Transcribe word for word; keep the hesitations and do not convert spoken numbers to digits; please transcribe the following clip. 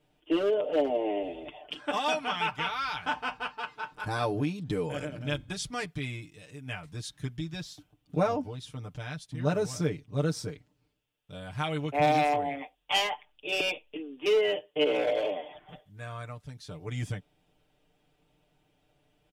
Oh, my God. How we doing? Now, this might be, now, this could be this well, voice from the past here. Let us what? see. Let us see. Uh, Howie, what can we do for you? No, I don't think so. What do you think?